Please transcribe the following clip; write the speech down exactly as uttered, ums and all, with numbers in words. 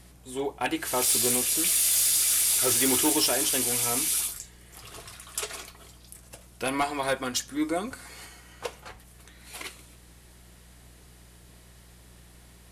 so adäquat zu benutzen, also die motorische Einschränkungen haben. Dann machen wir halt mal einen Spülgang.